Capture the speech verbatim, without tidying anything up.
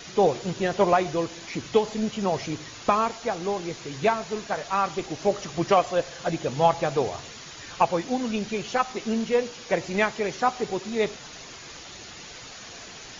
închinător la idol și toți mincinoșii, partea lor este iazul care arde cu foc și cu pucioasă, adică moartea a doua. Apoi unul din cei șapte îngeri care ținea cele șapte potire